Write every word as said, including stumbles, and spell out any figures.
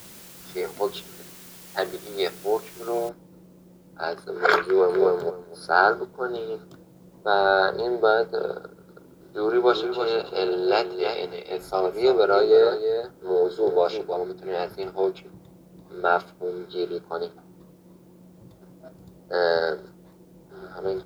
خیلی طبیعی یه حکم رو از موضوع سلب کنیم و این باید جوری باشه که علت یعنی اصالیه برای موضوع باشه با ما میتونیم از این حکم مفهوم گیری کنیم. همین